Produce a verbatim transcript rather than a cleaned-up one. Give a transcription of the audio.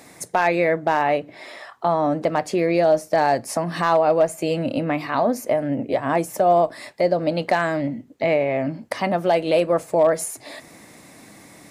inspired by um, the materials that somehow I was seeing in my house. And yeah, I saw the Dominican uh, kind of like labor force